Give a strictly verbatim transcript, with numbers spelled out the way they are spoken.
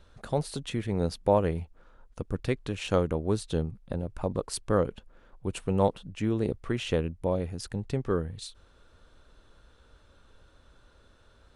Constituting this body, the Protector showed a wisdom and a public spirit which were not duly appreciated by his contemporaries.